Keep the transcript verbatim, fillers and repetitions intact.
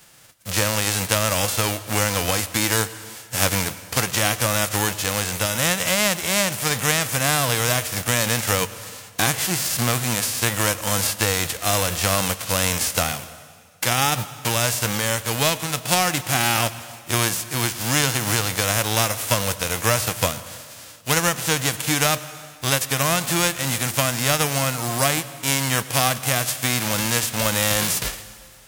generally isn't done. Also, wearing a wife beater, having to put a jacket on afterwards generally isn't done. And, and, and for the grand finale, or actually the grand intro, actually smoking a cigarette on stage a la John McClane style. God bless America. Welcome to the party, pal. It was, it was really, really good. I had a lot of fun with it, aggressive fun. Whatever episode you have queued up, let's get on to it, and you can find the other one right in your podcast feed when this one ends.